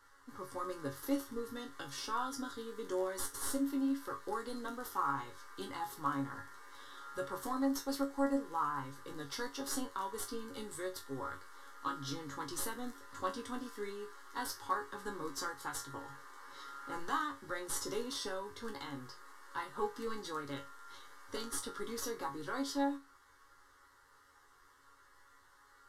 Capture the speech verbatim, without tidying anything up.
performing the fifth movement of Charles-Marie Widor's Symphony for Organ Number five in F minor. The performance was recorded live in the Church of Saint Augustine in Würzburg on June twenty-seventh, twenty twenty-three, as part of the Mozart Festival. And that brings today's show to an end. I hope you enjoyed it. Thanks to producer Gabi Reucher,